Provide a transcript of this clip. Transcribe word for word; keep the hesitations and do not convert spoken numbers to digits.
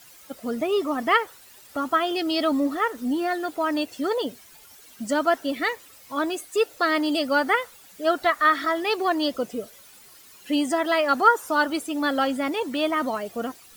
खोल्दै गर्दा तपाईँले मेरो मुहार निहाल्नु पर्ने थियो नि। जब त्यहाँ अनिश्चित पानीले गर्दा एउटा आहाल नै बनिएको थियो। फ्रिजरलाई अब सर्भिसिङमा लैजाने बेला भएको र